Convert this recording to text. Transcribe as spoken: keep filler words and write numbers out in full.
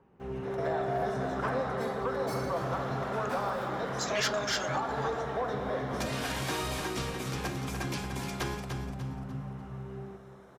Слишком широко.